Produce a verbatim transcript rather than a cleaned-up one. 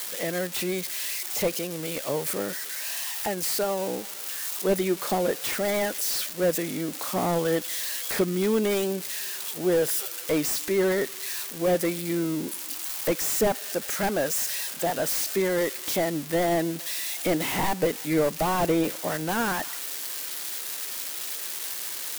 energy taking me over. And so whether you call it trance, whether you call it communing with a spirit, whether you accept the premise that a spirit can then inhabit your body or not,